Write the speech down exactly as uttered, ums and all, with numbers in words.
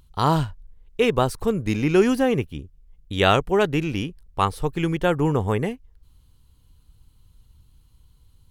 আহ! এই বাছখন দিল্লীলৈও যায় নেকি? ইয়াৰ পৰা দিল্লী পাঁচশ কিলোমিটাৰ দূৰ নহয়নে?